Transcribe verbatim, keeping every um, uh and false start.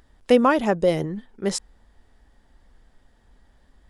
They might have been mis-